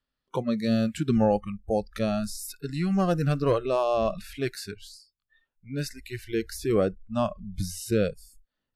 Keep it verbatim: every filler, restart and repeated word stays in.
Welcome again to the Moroccan podcast. اليوم غادي نهضروا على الفليكسرز، الناس اللي كيفليكسيو عندنا بزاف.